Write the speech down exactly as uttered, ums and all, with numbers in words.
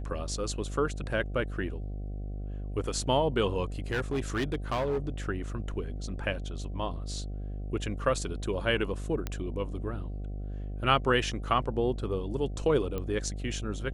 process was first attacked by Creedle. With a small billhook, he carefully freed the collar of the tree from twigs and patches of moss, which encrusted it to a height of a foot or two above the ground, an operation comparable to the little toilet of the executioner's victim.